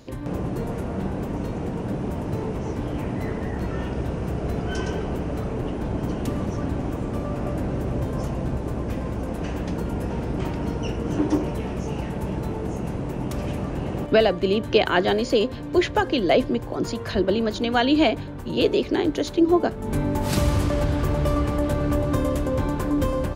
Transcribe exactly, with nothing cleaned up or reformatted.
Well अब दिलीप के आ जाने से पुष्पा की लाइफ में कौन सी खलबली मचने वाली है, ये देखना इंटरेस्टिंग होगा।